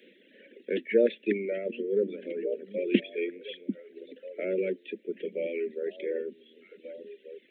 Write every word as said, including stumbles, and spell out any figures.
adjusting knobs or whatever the hell you want to call these things. I like to put the volume right there.